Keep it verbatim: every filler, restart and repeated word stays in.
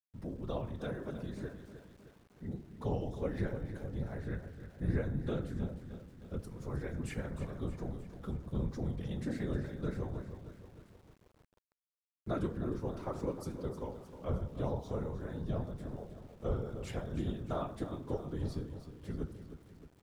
不无道理。但是问题是，狗和人肯定还是人的这种呃怎么说人权可能更重更更重一点，因为这是一个人的社会。那就比如说，他说自己的狗呃要和人一样的这种呃权利，那这个狗的一些这个